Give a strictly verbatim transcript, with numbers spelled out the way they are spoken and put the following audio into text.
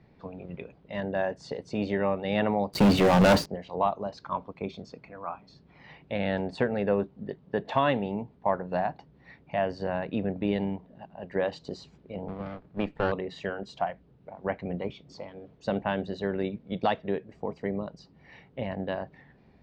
we need to do it. And uh, it's, it's easier on the animal, it's easier on us, and there's a lot less complications that can arise. And certainly those, the, the timing part of that has uh, even been addressed as in uh, beef quality assurance type uh, recommendations, and sometimes as early, you'd like to do it before three months. And uh,